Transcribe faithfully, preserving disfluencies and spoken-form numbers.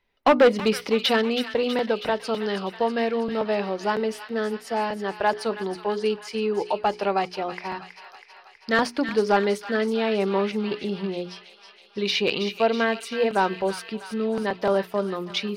Obec Bystričany prijme do pracovného pomeru nového zamestnanca na pracovnú pozíciu opatrovateľka. Nástup do zamestnania je možný ihneď. Bližšie informácie vám poskytnú na telefónnom čísle